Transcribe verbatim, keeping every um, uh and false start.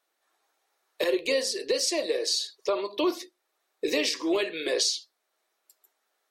Argaz d asalas, tameṭṭut d ajgu alemmas.